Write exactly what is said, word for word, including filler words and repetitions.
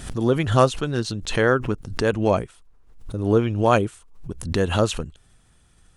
The living husband is interred with the dead wife, and the living wife with the dead husband.